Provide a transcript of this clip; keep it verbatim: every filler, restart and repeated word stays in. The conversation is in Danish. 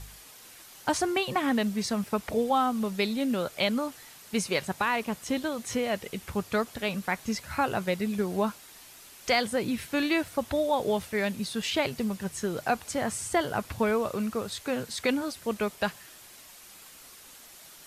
Og så mener han, at vi som forbrugere må vælge noget andet, hvis vi altså bare ikke har tillid til, at et produkt rent faktisk holder, hvad det lover. Det er altså ifølge forbrugerordføreren i Socialdemokratiet op til os selv at prøve at undgå skøn- skønhedsprodukter,